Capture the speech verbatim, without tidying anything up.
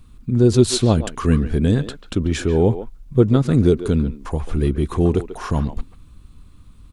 There's a slight crimp in it, to be sure, but nothing that can properly be called a crump.